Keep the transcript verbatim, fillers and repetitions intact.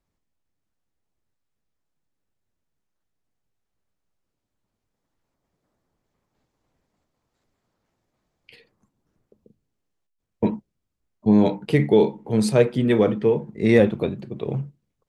ここの結構、この最近で割と エーアイ とかでってこと？